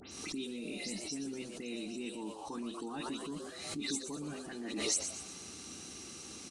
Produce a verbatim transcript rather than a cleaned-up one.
viene esencialmente del griego jónico ático y su forma estandarizada.